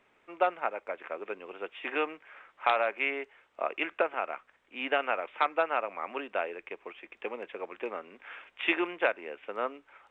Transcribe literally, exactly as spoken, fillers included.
삼 단 하락까지 가거든요. 그래서 지금 하락이 어, 일 단 하락, 이 단 하락, 삼 단 하락 마무리다 이렇게 볼 수 있기 때문에 제가 볼 때는 지금 자리에서는